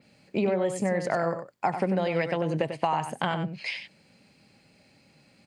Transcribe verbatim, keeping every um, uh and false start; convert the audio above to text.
your listeners are, are familiar with Elizabeth Foss. Um,